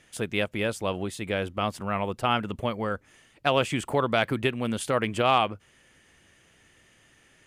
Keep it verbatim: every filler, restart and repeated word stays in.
It's like the F B S level. We see guys bouncing around all the time to the point where L S U's quarterback, who didn't win the starting job,